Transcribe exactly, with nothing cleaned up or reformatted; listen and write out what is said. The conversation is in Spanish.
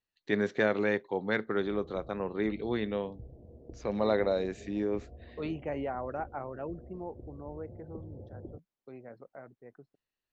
tienes que darle de comer, pero ellos lo tratan horrible. Uy, no, son malagradecidos. Oiga, y ahora, ahora último, uno ve que esos muchachos, oiga, eso, ahorita que usted